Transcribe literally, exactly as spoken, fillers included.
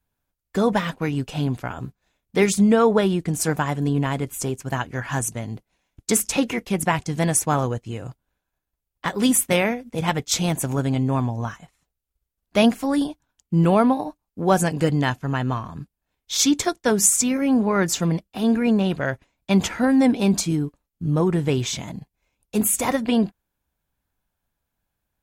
Go back where you came from. There's no way you can survive in the United States without your husband. Just take your kids back to Venezuela with you. At least there, they'd have a chance of living a normal life. Thankfully, normal wasn't good enough for my mom. She took those searing words from an angry neighbor and turned them into motivation. Instead of being